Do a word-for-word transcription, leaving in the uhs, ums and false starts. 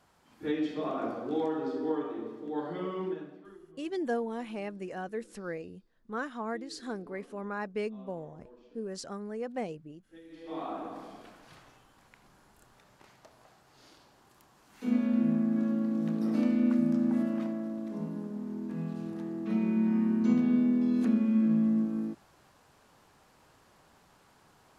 Page five, the Lord is worthy, for whom and through... Even though I have the other three, my heart is hungry for my big boy, who is only a baby. Page five.